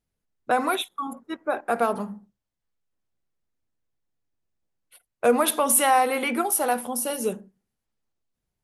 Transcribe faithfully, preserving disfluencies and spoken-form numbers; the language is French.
Bah moi je pensais pas... Ah pardon. Euh, moi je pensais à l'élégance à la française.